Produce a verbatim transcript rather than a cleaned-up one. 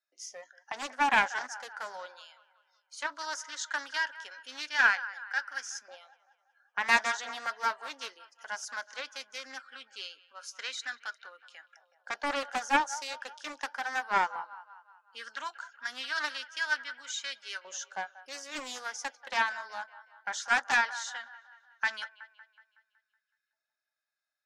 а не двора женской колонии. Все было слишком ярким и нереальным, как во сне. Она даже не могла выделить, рассмотреть отдельных людей во встречном потоке, который казался ей каким-то карнавалом. И вдруг на нее налетела бегущая девушка, извинилась, отпрянула, пошла дальше. Они